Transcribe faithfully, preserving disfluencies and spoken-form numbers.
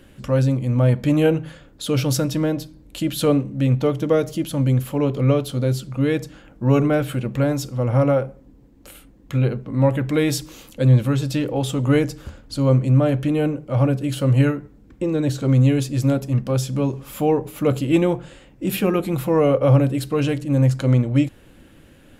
Surprising in my opinion. Social sentiment keeps on being talked about, keeps on being followed a lot, so that's great. Roadmap, future plans, Valhalla, marketplace, and university, also great. So um, in my opinion, one hundred X from here in the next coming years is not impossible for Floki Inu. If you're looking for a one hundred X project in the next coming week,